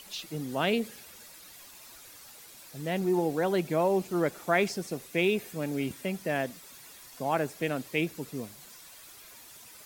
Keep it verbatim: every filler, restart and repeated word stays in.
in life. And then we will really go through a crisis of faith when we think that God has been unfaithful to us.